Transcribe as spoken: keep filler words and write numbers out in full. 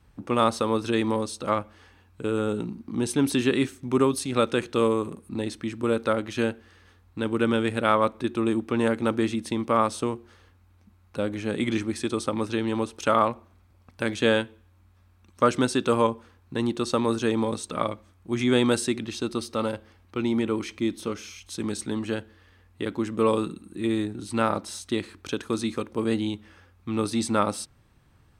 úplná samozřejmost a myslím si, že i v budoucích letech to nejspíš bude tak, že nebudeme vyhrávat tituly úplně jak na běžícím pásu, takže i když bych si to samozřejmě moc přál, takže važme si toho, není to samozřejmost a užívejme si, když se to stane plnými doušky, což si myslím, že jak už bylo i znát z těch předchozích odpovědí, mnozí z nás